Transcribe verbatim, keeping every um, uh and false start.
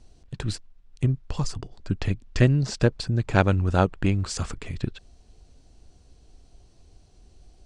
It was impossible to take ten steps in the cavern without being suffocated.